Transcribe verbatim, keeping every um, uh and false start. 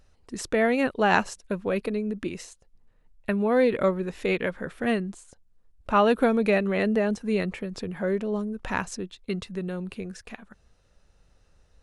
Despairing at last of wakening the beast, and worried over the fate of her friends, Polychrome again ran down to the entrance and hurried along the passage into the Gnome King's cavern.